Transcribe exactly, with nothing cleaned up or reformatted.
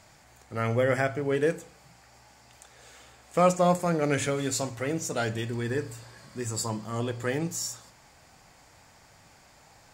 and I'm very happy with it. First off, I'm gonna show you some prints that I did with it. These are some early prints.